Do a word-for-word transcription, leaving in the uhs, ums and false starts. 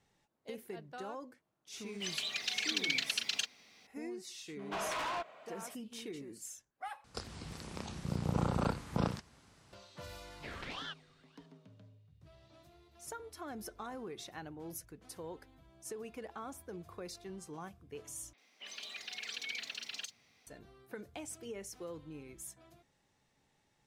If a dog chews shoes, whose shoes does he choose? Sometimes I wish animals could talk so we could ask them questions like this. From S B S World News.